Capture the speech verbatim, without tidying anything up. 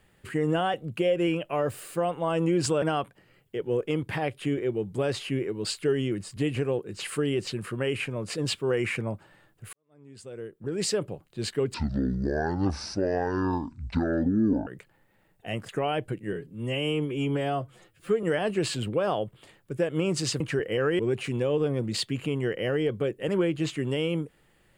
If you're not getting our Frontline newsletter up, it will impact you. It will bless you. It will stir you. It's digital. It's free. It's informational. It's inspirational. The Frontline newsletter, really simple. Just go to the line of fire dot org and subscribe. Put your name, email, put in your address as well. But that means it's in your area. We'll let you know that I'm going to be speaking in your area. But anyway, just your name,